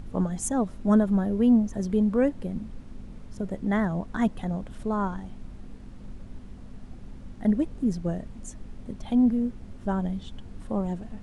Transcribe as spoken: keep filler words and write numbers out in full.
For myself, one of my wings has been broken, so that now I cannot fly." And with these words, the Tengu vanished forever.